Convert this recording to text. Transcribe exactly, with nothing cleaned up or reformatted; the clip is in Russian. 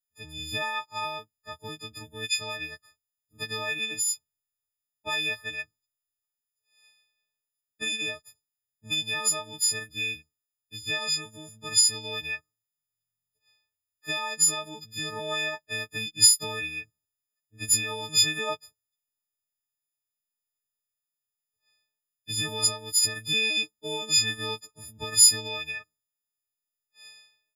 Я, а, какой-то другой человек. Договорились? Поехали. Привет. Меня зовут Сергей. Я живу в Барселоне. Как зовут героя этой истории? Где он живет? Его зовут Сергей, он живет в Барселоне.